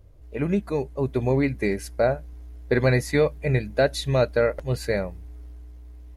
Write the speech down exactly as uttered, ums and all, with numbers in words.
El único automóvil de Spa permaneció en el Dutch Motor Museum.